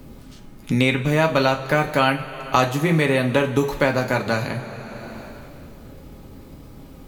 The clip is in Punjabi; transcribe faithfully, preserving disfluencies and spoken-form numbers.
ਨਿਰਭਇਆ ਬਲਾਤਕਾਰ ਕਾਂਡ ਅੱਜ ਵੀ ਮੇਰੇ ਅੰਦਰ ਦੁੱਖ ਪੈਦਾ ਕਰਦਾ ਹੈ।